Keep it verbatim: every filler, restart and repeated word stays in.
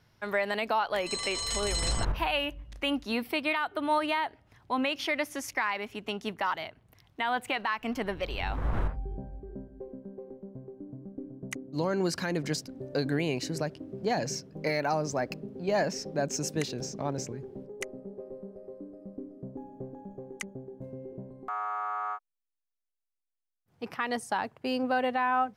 Remember, and then I got like, they totally removed that. Hey, think you've figured out the mole yet? Well, make sure to subscribe if you think you've got it. Now let's get back into the video. Lauren was kind of just agreeing. She was like, yes. And I was like, yes, that's suspicious, honestly. It kind of sucked being voted out.